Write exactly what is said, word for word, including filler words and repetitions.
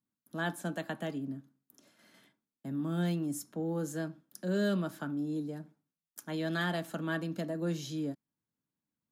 lá de Santa Catarina. É mãe, esposa, ama a família. A Ionara é formada em pedagogia.